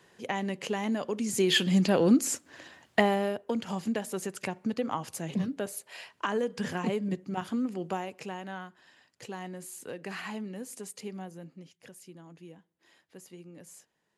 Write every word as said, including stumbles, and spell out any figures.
Eine kleine Odyssee schon hinter uns äh, und hoffen, dass das jetzt klappt mit dem Aufzeichnen, dass alle drei mitmachen, wobei kleiner, kleines äh, Geheimnis, das Thema sind nicht Christina und wir, weswegen es